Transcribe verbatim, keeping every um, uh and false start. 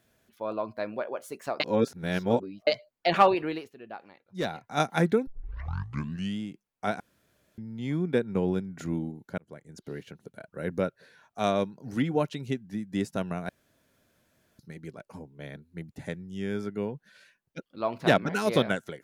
for a long time. What what sticks out? Oh, Nemo. And, and how it relates to The Dark Knight. Yeah, I, I don't really... I knew that Nolan drew kind of like inspiration for that, right? But um, rewatching it this time around, maybe like, oh man, maybe ten years ago. But, a long time. Yeah, but now right? it's yeah. on Netflix.